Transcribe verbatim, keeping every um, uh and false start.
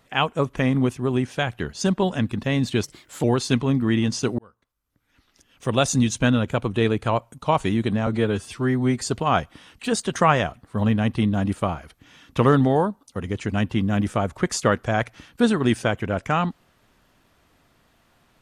Out of Pain with Relief Factor. Simple and contains just four simple ingredients that work. For less than you'd spend on a cup of daily co- coffee, you can now get a three-week supply just to try out for only nineteen ninety-five dollars. To learn more or to get your nineteen ninety-five Quick Start Pack, visit relief factor dot com.